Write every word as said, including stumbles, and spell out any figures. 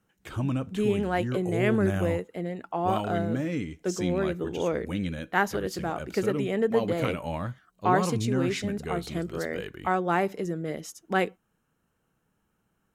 coming up to being like enamored with and in awe of the glory of the Lord. That's what it's about. Because at the end of the day, our situations are temporary. Our life is a mist. Like,